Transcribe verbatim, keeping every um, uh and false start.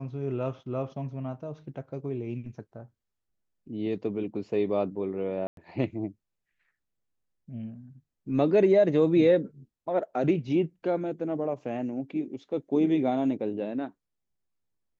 जो love love songs बनाता है उसकी टक्कर कोई ले ही नहीं सकता। ये तो बिल्कुल सही बात बोल रहे हो यार। हम्म मगर यार जो भी है, मगर अरिजीत का मैं इतना बड़ा फैन हूँ कि उसका कोई भी गाना निकल जाए ना,